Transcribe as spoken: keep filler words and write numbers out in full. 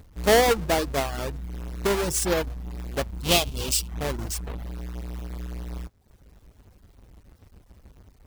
called by God to receive the promised Holy Spirit.